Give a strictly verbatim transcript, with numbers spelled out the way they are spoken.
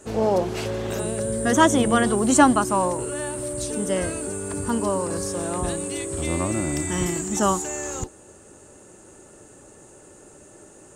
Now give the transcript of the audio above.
사실 이번에도 오디션 봐서 이제 한 거였어요. 대단하네. 네, 그래서